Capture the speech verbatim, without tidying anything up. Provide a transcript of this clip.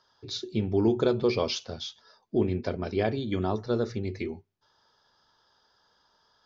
Involucra dos hostes, un intermediari i un altre definitiu.